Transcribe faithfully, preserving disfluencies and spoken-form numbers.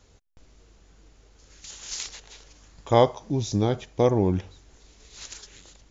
как узнать пароль